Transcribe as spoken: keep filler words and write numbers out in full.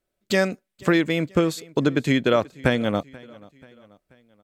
flyr vi impus och det betyder att pengarna